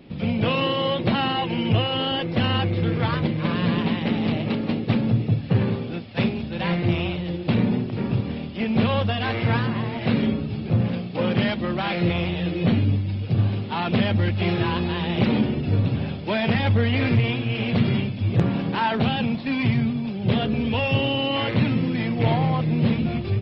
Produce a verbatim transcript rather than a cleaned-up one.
knows how much I try. The things that I can, you know that I try. Whatever I can, I'll never deny. Whenever you need me, I run to you. What more?